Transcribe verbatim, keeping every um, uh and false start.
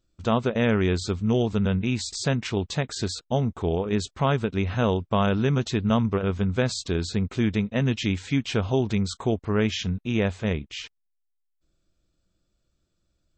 other areas of northern and east-central Texas. Oncor is privately held by a limited number of investors including Energy Future Holdings Corporation (E F H).